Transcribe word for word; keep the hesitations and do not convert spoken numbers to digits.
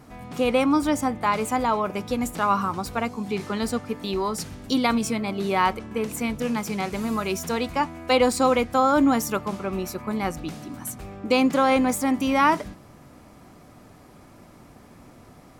Queremos resaltar esa labor de quienes trabajamos para cumplir con los objetivos y la misionalidad del Centro Nacional de Memoria Histórica, pero sobre todo nuestro compromiso con las víctimas. Dentro de nuestra entidad,